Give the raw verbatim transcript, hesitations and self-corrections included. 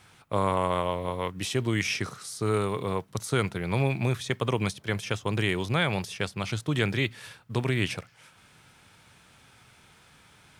беседующих с пациентами. Но мы, мы все подробности прямо сейчас у Андрея узнаем. Он сейчас в нашей студии. Андрей, добрый вечер.